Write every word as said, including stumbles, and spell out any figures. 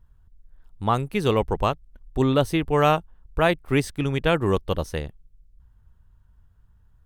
Monkey জলপ্ৰপাত পোল্লাচিৰ পৰা প্ৰায় ত্ৰিশ কিলোমিটাৰ দূৰত্বত আছে।